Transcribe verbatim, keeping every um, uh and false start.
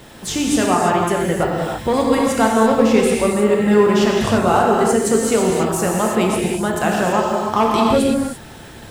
Შეიძლება აღარ იძებნება. ბოლოკვირის განმავლობაში ეს უკვე მეორე შემთხვევაა, როდესაც სოციალურმა ქსელმა Facebook-მა წაშალა ალტ-ინფოს